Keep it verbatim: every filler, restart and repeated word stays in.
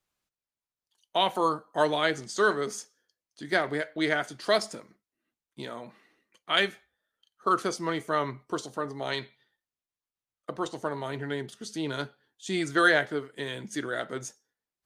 offer our lives in service to God. We, ha- we have to trust him. You know, I've heard testimony from personal friends of mine, a personal friend of mine, her name's Christina. She's very active in Cedar Rapids.